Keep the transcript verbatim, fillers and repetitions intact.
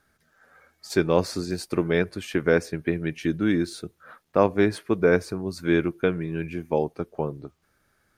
Se nossos instrumentos tivessem permitido isso, talvez pudéssemos ver o caminho de volta quando